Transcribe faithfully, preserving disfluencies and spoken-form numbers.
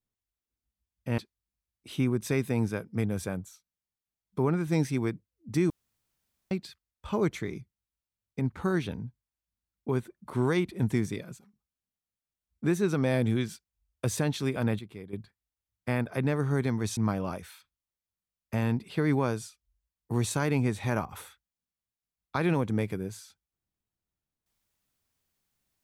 And he would say things that made no sense. But one of the things he would do was write poetry in Persian with great enthusiasm. This is a man who's essentially uneducated, and I'd never heard him recite in my life. And here he was, reciting his head off. I didn't know what to make of this.